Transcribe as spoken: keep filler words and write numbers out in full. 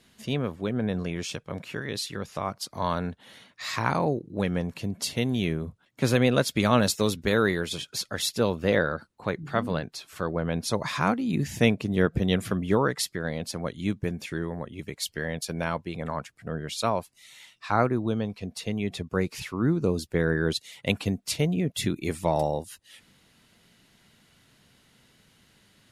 theme of women in leadership, I'm curious your thoughts on how women continue, because I mean, let's be honest, those barriers are, are still there, quite prevalent for women. So how do you think, in your opinion, from your experience and what you've been through and what you've experienced and now being an entrepreneur yourself, how do women continue to break through those barriers and continue to evolve?